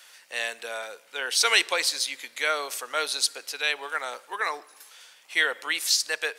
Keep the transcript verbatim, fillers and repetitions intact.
And uh, there are so many places you could go for Moses, but today we're gonna we're gonna hear a brief snippet